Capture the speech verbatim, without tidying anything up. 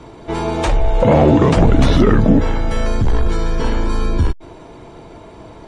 Ahora mais cego.